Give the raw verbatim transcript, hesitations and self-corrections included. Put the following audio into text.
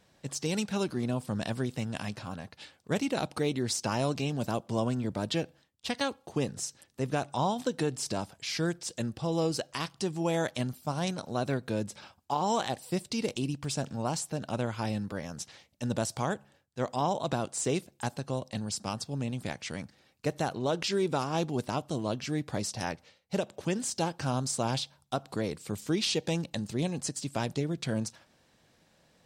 It's Danny Pellegrino from Everything Iconic. Ready to upgrade your style game without blowing your budget? Check out Quince. They've got all the good stuff, shirts and polos, activewear, and fine leather goods, all at fifty to eighty percent less than other high-end brands. And the best part? They're all about safe, ethical, and responsible manufacturing. Get that luxury vibe without the luxury price tag. Hit up quince.com slash upgrade for free shipping and three sixty-five day returns.